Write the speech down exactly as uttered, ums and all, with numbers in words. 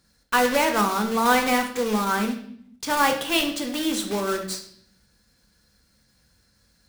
I read on, line after line, till I came to these words.